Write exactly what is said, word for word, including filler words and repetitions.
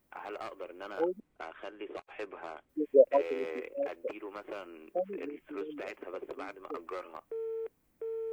هل اقدر ان انا اخلي صاحبها اديله مثلا الفلوس بتاعتها بس بعد ما اجرها